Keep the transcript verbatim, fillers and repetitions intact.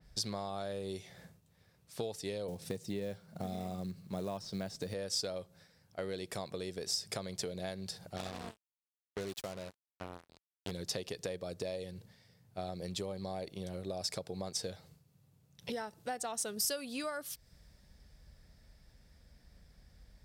This is my fourth year or fifth year, um, my last semester here, so I really can't believe it's coming to an end. Um, really trying to, you know, take it day by day and um, enjoy my, you know, last couple months here. Yeah, that's awesome. So you are